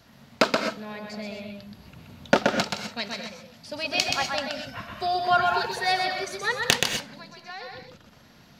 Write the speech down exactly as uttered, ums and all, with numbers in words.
nineteen, twenty. So we did, I think, four bottle flips there with this one. twenty go.